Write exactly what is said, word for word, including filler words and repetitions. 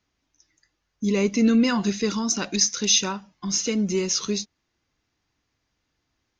Il a été nommé en référence à Ustrecha, ancienne déesse russe du soleil.